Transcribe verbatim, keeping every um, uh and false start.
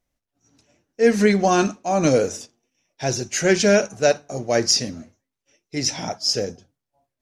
Everyone on earth has a treasure that awaits him, his heart said.